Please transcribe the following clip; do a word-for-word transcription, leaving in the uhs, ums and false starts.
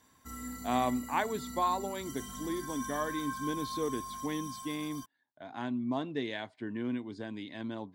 Um, I was following the Cleveland Guardians Minnesota Twins game uh, on Monday afternoon. It was on the M L